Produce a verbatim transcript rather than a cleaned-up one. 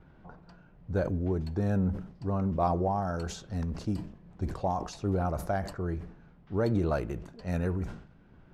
that would then run by wires and keep the clocks throughout a factory regulated, and every